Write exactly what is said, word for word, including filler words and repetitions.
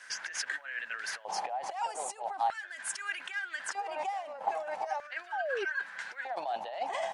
Just disappointed in the results, guys. That was super fun. Let's do it again. Let's do it again. Let's do it again. We're here Monday.